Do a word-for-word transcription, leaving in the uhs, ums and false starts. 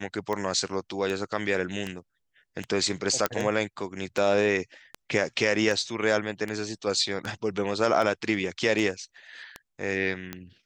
como que por no hacerlo tú vayas a cambiar el mundo. Entonces siempre está como Ok. la incógnita de qué, qué harías tú realmente en esa situación. Volvemos a la, a la trivia, ¿qué harías? Em,